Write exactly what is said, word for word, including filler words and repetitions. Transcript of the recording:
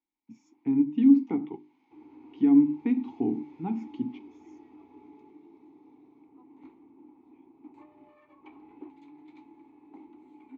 En tiu stato, kiam Petro naskiĝis,